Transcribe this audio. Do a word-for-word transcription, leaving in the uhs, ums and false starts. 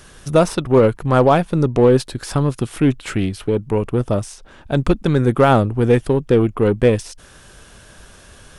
Thus at work, my wife and the boys took some of the fruit trees we had brought with us, and put them in the ground where they thought they would grow best.